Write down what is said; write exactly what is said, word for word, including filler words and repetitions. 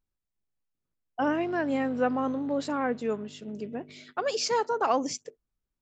Aynen, yani zamanımı boşa harcıyormuşum gibi. Ama iş hayatına da alıştık